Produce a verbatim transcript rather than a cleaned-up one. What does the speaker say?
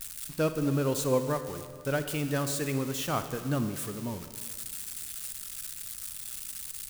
up in the middle so abruptly that I came down sitting with a shock that numbed me for the moment.